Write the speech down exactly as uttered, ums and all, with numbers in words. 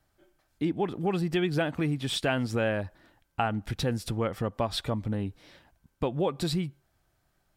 he, what what does he do exactly? He just stands there and pretends to work for a bus company. But what does he